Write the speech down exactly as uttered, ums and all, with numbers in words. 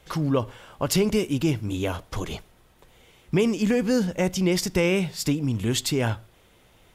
kugler og tænkte ikke mere på det. Men i løbet af de næste dage steg min lyst til at